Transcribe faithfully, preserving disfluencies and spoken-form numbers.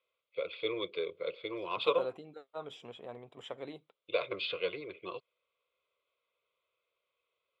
في ألفين وت في ألفين ستة وعشرة. وتلاتين ده مش مش يعني أنتم مش شغالين؟ لأ إحنا مش شغالين، إحنا أص